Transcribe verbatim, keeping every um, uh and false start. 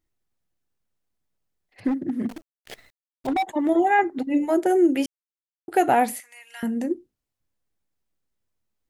Ama tam olarak duymadığın bir şey bu kadar sinirlendin.